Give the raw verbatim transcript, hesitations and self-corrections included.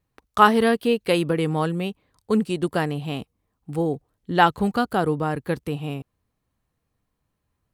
قاہرہ کے کئی بڑے مال میں ان کی دکانیں ہیں وہ لاکھوں کا کاروبار کرتے ہیں ۔